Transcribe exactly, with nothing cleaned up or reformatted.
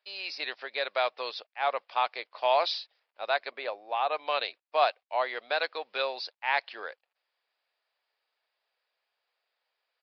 easy to forget about those out-of-pocket costs. Now, that could be a lot of money, but are your medical bills accurate?